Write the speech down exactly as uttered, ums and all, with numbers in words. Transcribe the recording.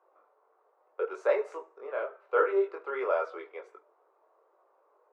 But the Saints, you know, thirty-eight to three last week against the